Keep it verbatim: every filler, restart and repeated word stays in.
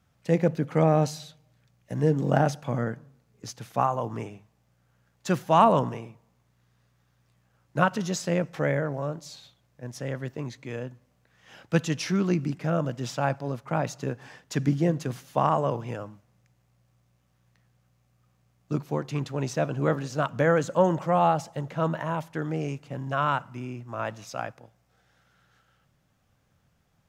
Take up the cross, and then the last part is to follow me. To follow me. Not to just say a prayer once and say everything's good, but to truly become a disciple of Christ, to, to begin to follow him. Luke fourteen twenty-seven, whoever does not bear his own cross and come after me cannot be my disciple.